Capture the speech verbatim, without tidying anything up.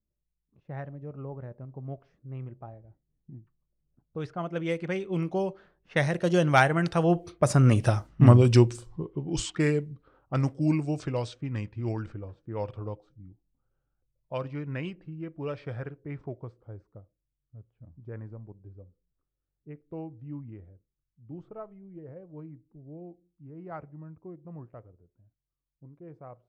शहर में जो लोग रहते हैं उनको मोक्ष नहीं मिल पाएगा। तो इसका मतलब ये है कि भाई उनको शहर का जो एनवायरनमेंट था वो पसंद नहीं था, मतलब जो उसके अनुकूल वो फिलॉसफी नहीं थी, ओल्ड फिलॉसफी, ऑर्थोडॉक्स व्यू। और जो नई थी ये पूरा शहर पे ही फोकस था इसका। अच्छा, जैनिज्म, बुद्धिज्म, एक तो व्यू ये है। दूसरा व्यू ये है, वही वो यही आर्ग्यूमेंट को एकदम उल्टा कर देते हैं। उनके हिसाब